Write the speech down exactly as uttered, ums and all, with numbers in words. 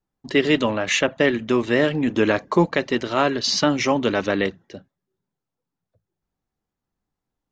Enterré dans la chapelle d'Auvergne de la cocathédrale Saint-Jean de La Valette.